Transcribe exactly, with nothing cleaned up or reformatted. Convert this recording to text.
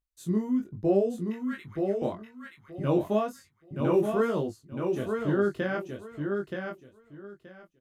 Smooth, bold, smooth, bold. No fuss, no frills, no frills. Pure cap, just pure cap, just pure cap.